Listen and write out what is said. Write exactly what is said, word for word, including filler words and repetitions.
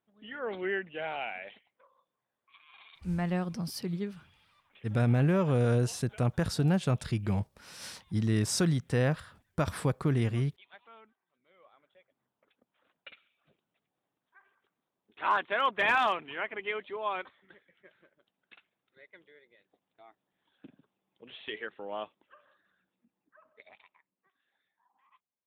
You're a weird guy. Malheur dans ce livre? Eh ben, Malheur, euh, c'est un personnage intriguant. Il est solitaire, parfois colérique. God, settle down. You're not gonna get what you want. Make him do it again. Car. We'll just sit here for a while.